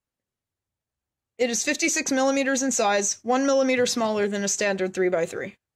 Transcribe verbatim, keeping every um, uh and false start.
It is fifty-six millimeters in size, one millimeter smaller than a standard three by three.